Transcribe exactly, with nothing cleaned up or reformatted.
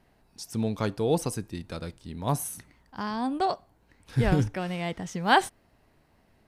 質問回答をさせていただきます。アンドよろしくお願いいたします。